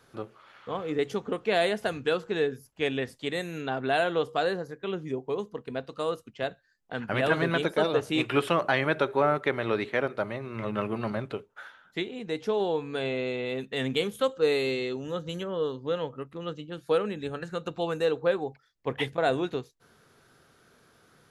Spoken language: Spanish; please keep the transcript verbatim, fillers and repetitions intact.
¿no? Y de hecho creo que hay hasta empleados que les, que les quieren hablar a los padres acerca de los videojuegos, porque me ha tocado escuchar a A mí empleados de también me ha GameStop tocado. decir, Incluso a mí me tocó que me lo dijeran también en algún momento. sí, de hecho me- en GameStop eh, unos niños, bueno, creo que unos niños fueron y le dijeron, es que no te puedo vender el juego porque es para adultos.